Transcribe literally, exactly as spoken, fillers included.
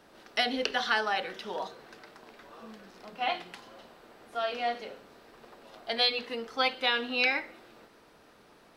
and hit the highlighter tool. Okay? That's all you gotta do. And then you can click down here